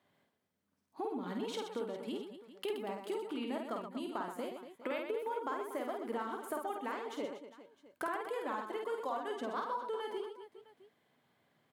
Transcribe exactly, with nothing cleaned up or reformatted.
હું માની શકતો નથી કે વેક્યુમ ક્લીનર કંપની પાસે ટ્વેન્ટી ફોર બાય સેવન ગ્રાહક સપોર્ટ લાઇન છે, કારણ કે રાત્રે કોઈ કોલનો જવાબ આપતું નથી.